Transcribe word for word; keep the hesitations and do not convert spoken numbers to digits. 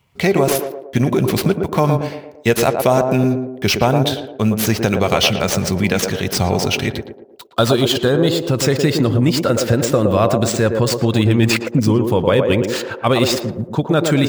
Okay, du hast genug Infos mitbekommen, jetzt abwarten, gespannt und sich dann überraschen lassen, so wie das Gerät zu Hause steht. Also ich stelle mich tatsächlich noch nicht ans Fenster und warte, bis der Postbote hier mir die Konsolen vorbeibringt. Aber ich gucke natürlich